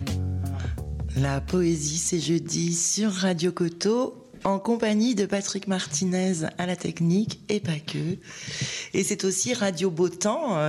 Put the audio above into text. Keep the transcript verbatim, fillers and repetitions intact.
La poésie, c'est jeudi sur Radio Coteau, en compagnie de Patrick Martinez à la technique et pas que. Et c'est aussi Radio Beau Temps.